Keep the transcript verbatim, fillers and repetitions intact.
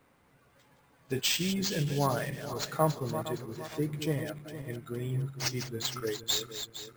The cheese and wine was complemented with fig jam and green seedless grapes.